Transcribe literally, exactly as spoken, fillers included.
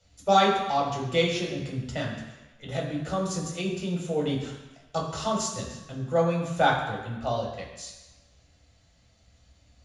Spite, objurgation, and contempt, it had become since eighteen forty a constant and growing factor in politics.